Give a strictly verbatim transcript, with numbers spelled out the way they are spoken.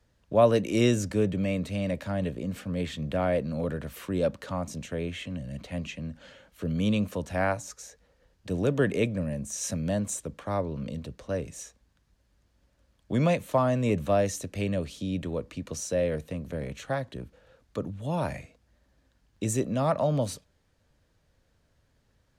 While it is good to maintain a kind of information diet in order to free up concentration and attention for meaningful tasks, deliberate ignorance cements the problem into place. We might find the advice to pay no heed to what people say or think very attractive, but why? Is it not almost